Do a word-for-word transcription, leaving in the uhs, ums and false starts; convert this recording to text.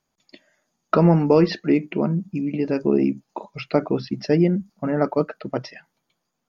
Common Voice proiektuan ibilietakoei kostako zitzaien honelakoak topatzea.